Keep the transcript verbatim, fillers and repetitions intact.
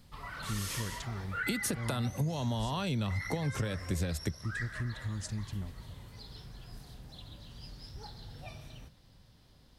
Itse tämän huomaa aina konkreettisesti.